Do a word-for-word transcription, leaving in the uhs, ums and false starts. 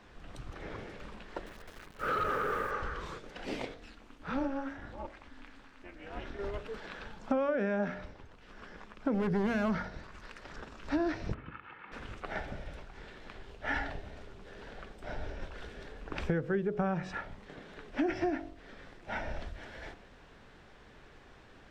Oh yeah, I'm with you now. Feel free to pass.